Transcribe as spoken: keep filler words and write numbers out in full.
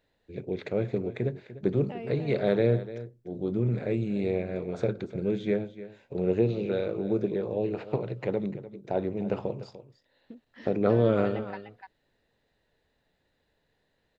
والكواكب وكده بدون ايوه اي آلات وبدون اي وسائل تكنولوجيا، ومن غير وجود الاي اي ولا الكلام بتاع اليومين ده خالص. فاللي هو طب انا هقول لك